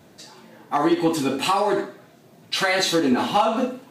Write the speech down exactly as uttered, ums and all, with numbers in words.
are equal to the power transferred in the hub